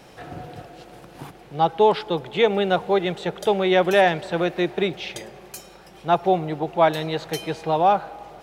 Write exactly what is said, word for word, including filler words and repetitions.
на то, что где мы находимся, кто мы являемся в этой притче. Напомню буквально в нескольких словах.